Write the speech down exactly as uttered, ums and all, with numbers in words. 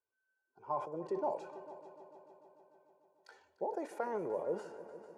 and half of them did not. What they found was